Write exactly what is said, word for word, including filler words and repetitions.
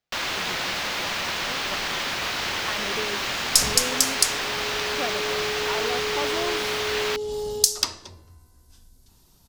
And it is incredible. I love puzzles.